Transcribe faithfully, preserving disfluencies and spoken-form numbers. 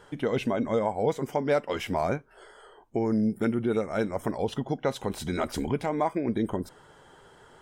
geht ihr euch mal in euer Haus und vermehrt euch mal. Und wenn du dir dann einen davon ausgeguckt hast, konntest du den dann zum Ritter machen und den konntest